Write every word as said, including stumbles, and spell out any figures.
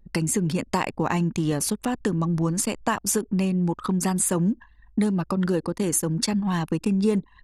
Cánh rừng hiện tại của anh thì xuất phát từ mong muốn sẽ tạo dựng nên một không gian sống, nơi mà con người có thể sống chan hòa với thiên nhiên